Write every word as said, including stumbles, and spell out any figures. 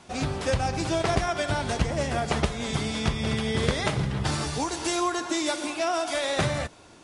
उड़ती उड़ती अखियां गए